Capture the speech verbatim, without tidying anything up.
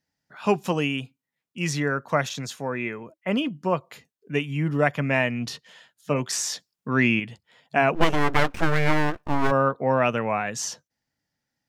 hopefully easier questions for you. Any book that you'd recommend folks read, uh, whether about career or or otherwise?